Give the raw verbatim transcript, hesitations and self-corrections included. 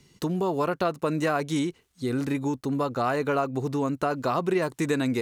ತುಂಬಾ ಒರಟಾದ್ ಪಂದ್ಯ ಆಗಿ ಎಲ್ರಿಗೂ ತುಂಬಾ ಗಾಯಗಳಾಗ್ಬಹುದು ಅಂತ ಗಾಬ್ರಿ ಆಗ್ತಿದೆ ನಂಗೆ.